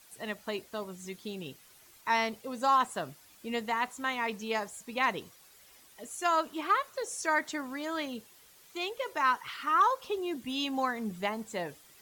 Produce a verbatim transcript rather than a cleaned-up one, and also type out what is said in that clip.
and a plate filled with zucchini. And it was awesome. You know, that's my idea of spaghetti. So you have to start to really think about how can you be more inventive